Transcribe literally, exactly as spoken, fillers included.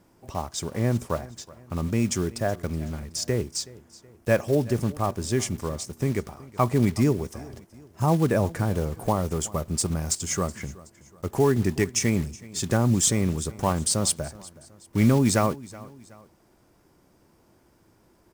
smallpox or anthrax on a major attack on the United States. That whole different proposition for us to think about. How can we deal with that? How would Al-Qaeda acquire those weapons of mass destruction? According to Dick Cheney, Saddam Hussein was a prime suspect. We know he's out